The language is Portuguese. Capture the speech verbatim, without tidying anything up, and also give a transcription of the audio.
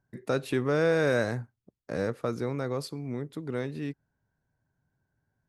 A expectativa é, é fazer um negócio muito grande